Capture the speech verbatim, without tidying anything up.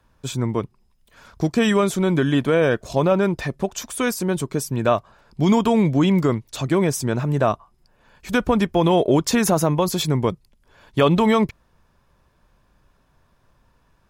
주시는 분, 국회의원 수는 늘리되 권한은 대폭 축소했으면 좋겠습니다. 무노동 무임금 적용했으면 합니다. 휴대폰 뒷번호 오칠사삼 번 쓰시는 분, 연동형